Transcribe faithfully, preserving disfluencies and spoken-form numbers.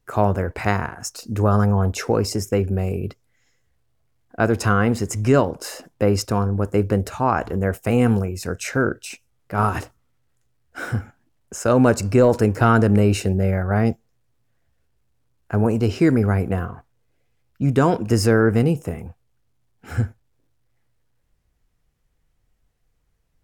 call their past, dwelling on choices they've made. Other times it's guilt based on what they've been taught in their families or church. God, so much guilt and condemnation there, right? I want you to hear me right now. You don't deserve anything.